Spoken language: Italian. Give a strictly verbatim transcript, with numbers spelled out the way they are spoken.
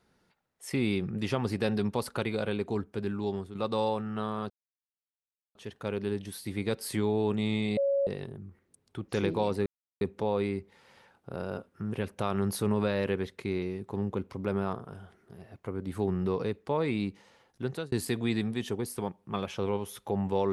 Sì, diciamo si tende un po' a scaricare le colpe dell'uomo sulla donna, a cercare delle giustificazioni, e tutte le Sì, cose che poi eh, in realtà non sono vere perché comunque il problema eh, è proprio di fondo. E poi non so se hai seguito invece questo, ma mi ha lasciato proprio sconvolto.